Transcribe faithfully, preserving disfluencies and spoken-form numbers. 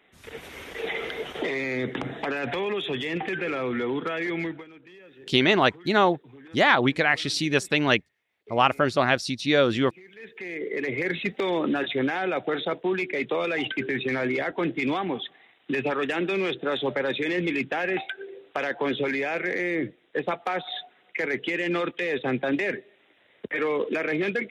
Eh, para todos los oyentes de la W Radio, muy buenos días. Came in like, you know, yeah, we could actually see this thing like a lot of firms don't have C T Os. You were... que el Ejército Nacional, la Fuerza Pública y toda la institucionalidad continuamos desarrollando nuestras operaciones militares para consolidar eh, esa paz que requiere el norte de Santander. Pero la región del